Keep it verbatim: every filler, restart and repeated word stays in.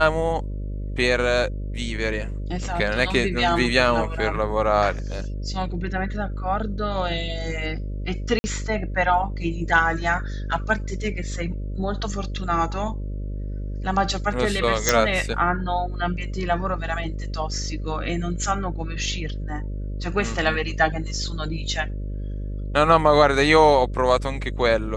per vivere. Esatto, perché non è non che non viviamo per, per lavorare. Eh. Sono completamente d'accordo e è triste però che in Italia, a parte te che sei molto fortunato, la maggior parte Lo delle so, persone grazie. hanno un ambiente di lavoro veramente tossico e non sanno come uscirne. Cioè questa mm. è la verità che nessuno dice. No, no, ma guarda, io ho provato anche quello.